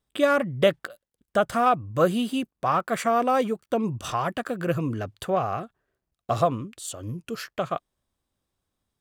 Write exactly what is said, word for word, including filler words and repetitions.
क्यार् deck तथा बहिः पाकशालायुक्तं भाटकगृहं लब्ध्वा अहं सन्तुष्टः।